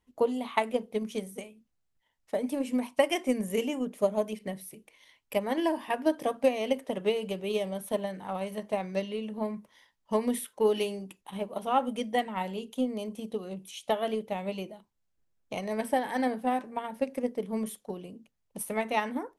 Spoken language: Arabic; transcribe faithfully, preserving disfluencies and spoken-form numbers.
كل حاجة بتمشي ازاي. فانتي مش محتاجة تنزلي وتفرهدي في نفسك. كمان لو حابة تربي عيالك تربية إيجابية مثلا، أو عايزة تعملي لهم هوم سكولينج، هيبقى صعب جدا عليكي ان انتي تبقي بتشتغلي وتعملي ده. يعني مثلا انا مفع- مع فكرة الهوم سكولينج. سمعتي عنها؟